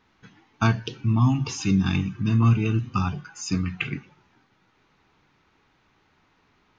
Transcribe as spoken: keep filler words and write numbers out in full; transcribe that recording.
At Mount Sinai Memorial Park Cemetery.